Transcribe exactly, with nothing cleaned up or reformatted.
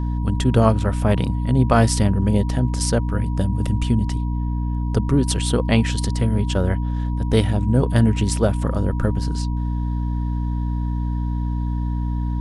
When two dogs are fighting, any bystander may attempt to separate them with impunity. The brutes are so anxious to tear each other that they have no energies left for other purposes.